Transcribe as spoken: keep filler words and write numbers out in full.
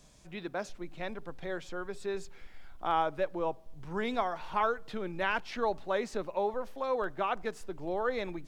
do the best we can to prepare services uh, that will bring our heart to a natural place of overflow where God gets the glory and we